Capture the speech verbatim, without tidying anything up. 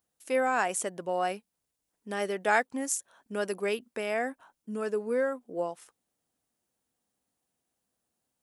"Fear I," said the boy, "neither darkness, nor the great bear, nor the werewolf."